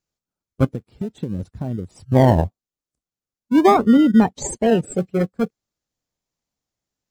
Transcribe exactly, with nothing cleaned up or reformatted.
but the kitchen is kind of small. You won't need much space if you're cooking.